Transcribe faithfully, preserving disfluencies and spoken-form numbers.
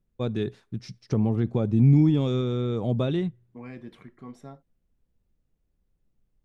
Quoi, des... tu, tu as mangé quoi? Des nouilles euh, emballées? Ouais, des trucs comme ça.